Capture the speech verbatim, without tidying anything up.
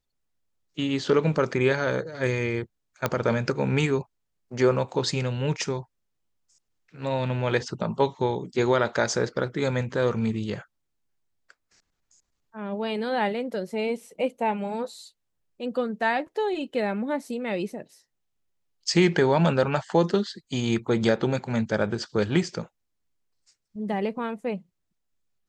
y solo compartirías eh, apartamento conmigo. Yo no cocino mucho, no, no molesto tampoco. Llego a la casa, es prácticamente a dormir y ya. Ah, bueno, dale, entonces estamos en contacto y quedamos así, me avisas. Sí, te voy a mandar unas fotos y pues ya tú me comentarás después, listo. Dale, Juanfe.